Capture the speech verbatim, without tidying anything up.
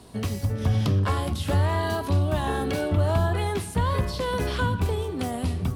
I travel around the world in search of happiness.